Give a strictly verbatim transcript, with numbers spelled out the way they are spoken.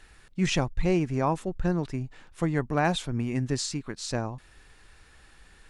You shall pay the awful penalty for your blasphemy in this secret cell.